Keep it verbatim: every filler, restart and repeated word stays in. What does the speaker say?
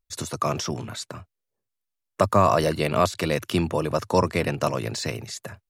istustakaan suunnasta. Takaa-ajajien askeleet kimpoilivat korkeiden talojen seinistä.